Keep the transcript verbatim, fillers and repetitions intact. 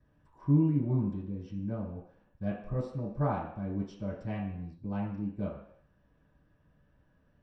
cruelly wounded, as you know, that personal pride by which D'Artagnan is blindly governed.